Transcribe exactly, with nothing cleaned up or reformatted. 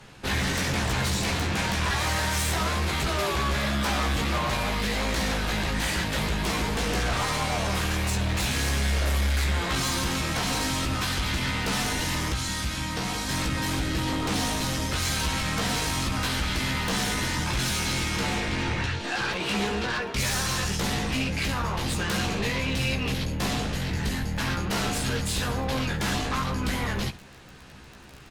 Tone